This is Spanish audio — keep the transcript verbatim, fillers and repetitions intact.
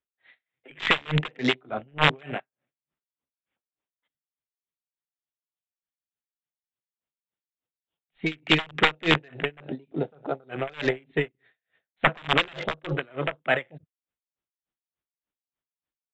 Excelente película, muy buena. Sí, tiene un plot twist en plena película, o sea, cuando la novia le dice, o sea, cuando ve las fotos de las otras parejas.